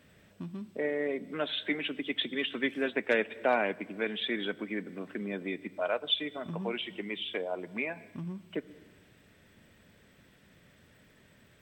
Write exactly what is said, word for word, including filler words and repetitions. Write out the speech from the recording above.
Mm-hmm. Ε, να σας θυμίσω ότι είχε ξεκινήσει το δύο χιλιάδες δεκαεπτά επί κυβέρνηση ΣΥΡΙΖΑ που είχε δοθεί μια διετή παράταση. Είχαμε mm-hmm. προχωρήσει και εμείς σε άλλη μία. Mm-hmm. Και